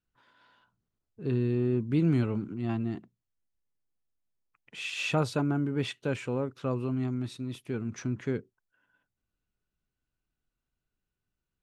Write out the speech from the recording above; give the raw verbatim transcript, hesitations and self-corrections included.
Ee, bilmiyorum yani, şahsen ben bir Beşiktaşlı olarak Trabzon'un yenmesini istiyorum. Çünkü